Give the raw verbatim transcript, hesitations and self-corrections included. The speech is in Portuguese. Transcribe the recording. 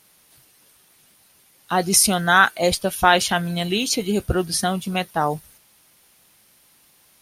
Adicionar esta faixa à minha lista de reprodução de metal.